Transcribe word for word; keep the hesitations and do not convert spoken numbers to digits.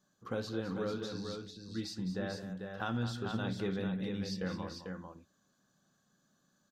President Rhodes's recent death, Thomas was not given any ceremony.